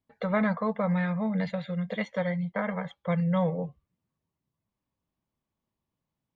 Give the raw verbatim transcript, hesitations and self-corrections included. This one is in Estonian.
vana kaubamaja hoones asunud restorani Tarvas Pannoo.